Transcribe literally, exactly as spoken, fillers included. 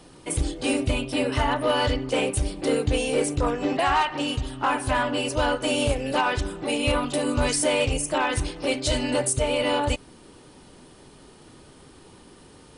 Do you think you have what it takes to be his Portendati? Our family's wealthy and large. We own two Mercedes cars, kitchen that's state of the